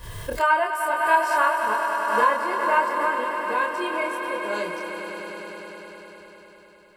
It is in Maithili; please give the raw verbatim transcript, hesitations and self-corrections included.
सरकारक सबटा शाखा राज्यक राजधानी रांची में स्थित अछि।